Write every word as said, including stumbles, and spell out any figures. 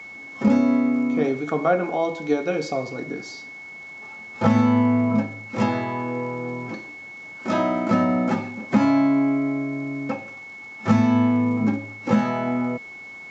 Okay, if we combine them all together, it sounds like this.